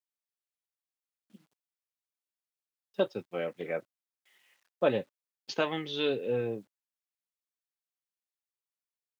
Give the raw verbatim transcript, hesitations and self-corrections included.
Está tudo bem, obrigado. Olha, estávamos a,